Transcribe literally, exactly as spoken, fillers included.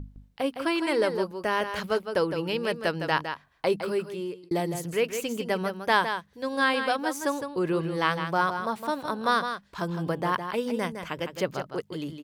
ꯑꯩꯈꯣꯏꯅ ꯂꯧꯕꯨꯛꯇ ꯊꯕꯛ ꯇꯧꯔꯤꯉꯩ ꯃꯇꯝꯗ ꯑꯩꯈꯣꯏꯒꯤ ꯂꯟꯆ ꯕ꯭ꯔꯦꯛꯁꯤꯡꯒꯤꯗꯃꯛꯇ ꯅꯨꯡꯉꯥꯏꯕ ꯑꯃꯁꯨꯡ ꯎꯔꯨꯝ ꯂꯥꯡꯕ ꯃꯐꯝ ꯑꯃ ꯐꯪꯕꯗ ꯑꯩꯅ ꯊꯥꯒꯠꯆꯕ ꯎꯠꯂꯤ꯫